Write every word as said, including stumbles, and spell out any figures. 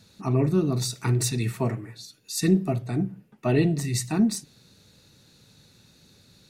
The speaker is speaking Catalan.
A l'ordre dels anseriformes, sent per tant parents distants